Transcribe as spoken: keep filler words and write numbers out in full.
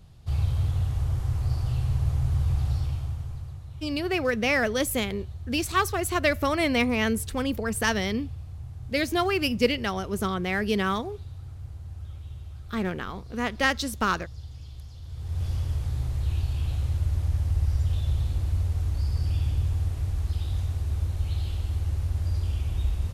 He knew they were there. Listen, these housewives had their phone in their hands twenty-four seven. There's no way they didn't know it was on there, you know? I don't know. That that just bothered.